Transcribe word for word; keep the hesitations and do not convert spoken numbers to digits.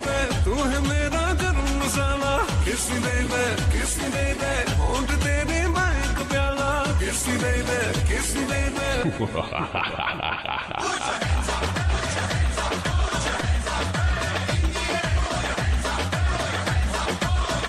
तू है मेरा जन्म मसाला, किसी दे दे किसी दे दे होंठ तेरे महक प्याला, किसी दे दे किसी दे दे।